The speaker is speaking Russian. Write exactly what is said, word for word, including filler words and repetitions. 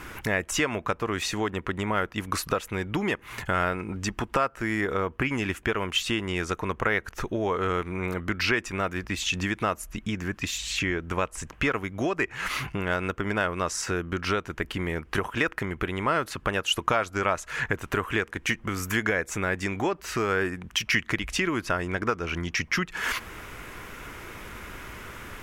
тему, которую сегодня поднимают и в Государственной Думе. Депутаты приняли в первом чтении законопроект о бюджете на две тысячи девятнадцатый и две тысячи двадцать первый годы. Напоминаю, у нас бюджеты такими трехлетками принимаются. Понятно, что каждый раз эта трехлетка чуть сдвигается на один год, чуть-чуть корректируется, а иногда даже не чуть-чуть.